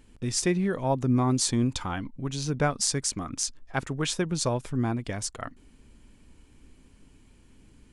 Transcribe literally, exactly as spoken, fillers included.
They stayed here all the monsoon time, which is about six months, after which they resolved for Madagascar.